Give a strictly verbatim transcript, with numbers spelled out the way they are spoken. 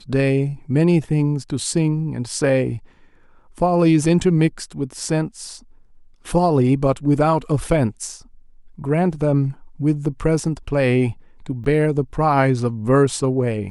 Today, many things to sing and say. Follies intermixed with sense, folly but without offence. Grant them with the present play to bear the prize of verse away.